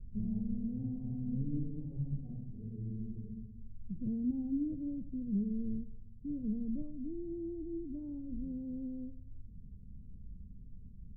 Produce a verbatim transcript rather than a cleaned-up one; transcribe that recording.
Je m'en sur l'eau, sur le bord du rivage.